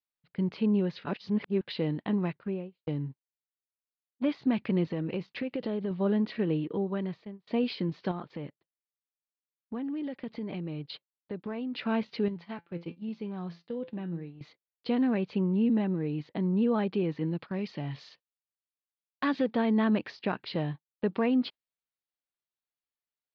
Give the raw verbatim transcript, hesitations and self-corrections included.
continuous function and recreation. This mechanism is triggered either voluntarily or when a sensation starts it. When we look at an image, the brain tries to interpret it using our stored memories, generating new memories and new ideas in the process. As a dynamic structure, the brain